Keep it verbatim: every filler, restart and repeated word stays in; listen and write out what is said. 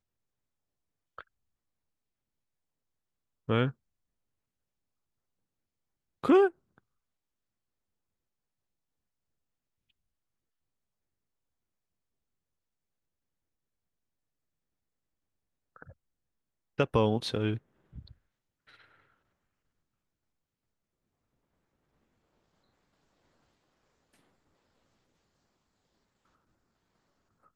Ouais. Quoi? T'as pas honte, sérieux.